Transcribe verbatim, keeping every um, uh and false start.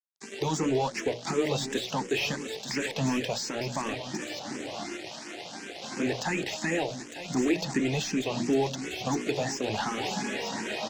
Those on watch were powerless to stop the ship drifting onto a sandbar. When the tide fell, the weight of the munitions on board broke the vessel in half.